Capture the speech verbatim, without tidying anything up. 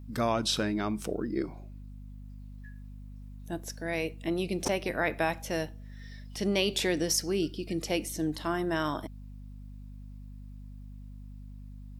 God saying, I'm for you. That's great. And you can take it right back to, to nature this week. You can take some time out